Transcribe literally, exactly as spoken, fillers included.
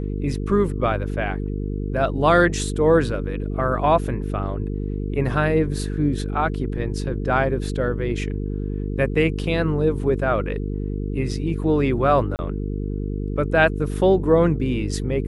is proved by the fact that large stores of it are often found in hives whose occupants have died of starvation. That they can live without it is equally well known, but that the full-grown bees make